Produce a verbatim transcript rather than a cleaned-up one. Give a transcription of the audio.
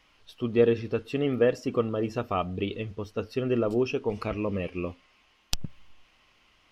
Studia recitazione in versi con Marisa Fabbri e impostazione della voce con Carlo Merlo.